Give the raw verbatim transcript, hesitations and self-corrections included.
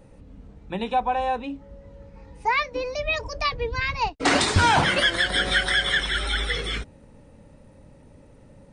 मैंने क्या पढ़ा है अभी? सर दिल्ली में कुत्ता बीमार है।